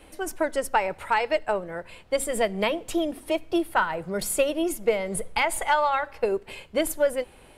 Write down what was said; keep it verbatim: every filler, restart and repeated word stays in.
This was purchased by a private owner. This is a nineteen fifty-five Mercedes-Benz S L R coupe. This was an